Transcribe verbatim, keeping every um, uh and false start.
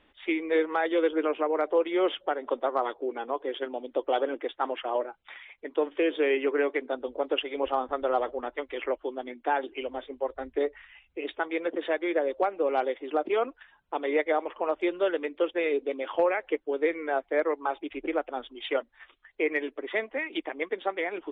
sin desmayo desde los laboratorios para encontrar la vacuna, ¿no? Que es el momento clave en el que estamos ahora. Entonces, eh, yo creo que en tanto en cuanto seguimos avanzando en la vacunación, que es lo fundamental y lo más importante, es también necesario ir adecuando la legislación a medida que vamos conociendo elementos de, de mejora que pueden hacer más difícil la transmisión. En el presente y también pensando ya en el futuro,